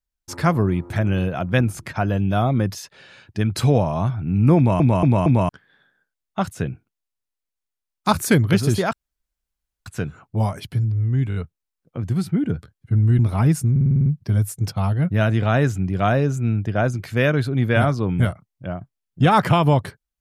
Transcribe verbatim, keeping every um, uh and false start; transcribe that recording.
Discovery Panel Adventskalender mit dem Tor Nummer, Nummer, Nummer achtzehn. achtzehn, richtig. Das ist die achtzehn. Boah, ich bin müde. Du bist müde. Ich bin müde. Reisen der letzten Tage. Ja, die Reisen, die Reisen, die Reisen quer durchs Universum. Ja, ja. Ja, ja Karvok.